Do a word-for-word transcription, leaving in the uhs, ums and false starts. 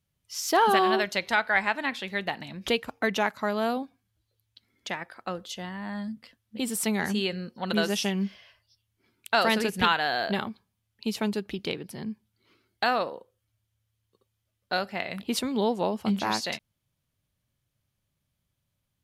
So is that another TikToker? I haven't actually heard that name. Jake or Jack Harlow. Jack. Oh, Jack. He's a singer. Is he in one of those? Musician. Oh, friends so he's with not Pete, a. No, he's friends with Pete Davidson. Oh. Okay. He's from Louisville. Fun Interesting. fact.